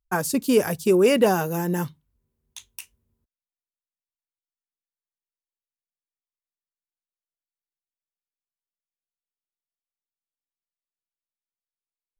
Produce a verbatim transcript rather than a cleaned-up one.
a suke a kewaye da rana.